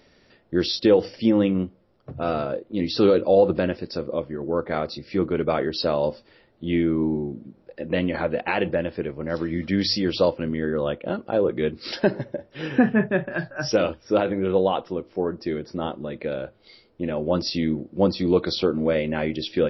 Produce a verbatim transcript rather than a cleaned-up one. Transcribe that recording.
you're still feeling, uh, you know, you still get all the benefits of, of your workouts. You feel good about yourself. You, and then you have the added benefit of whenever you do see yourself in a mirror, you're like, oh, I look good. so, so I think there's a lot to look forward to. It's not like a, you know, once you, once you look a certain way, now you just feel like